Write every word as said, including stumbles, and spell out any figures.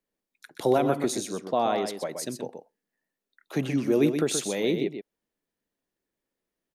Polemarchus's reply is quite simple. Could you really persuade